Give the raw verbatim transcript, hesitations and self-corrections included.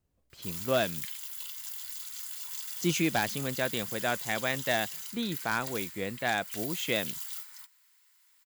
评论。继续把新闻焦点回到台湾的立法委员的补选。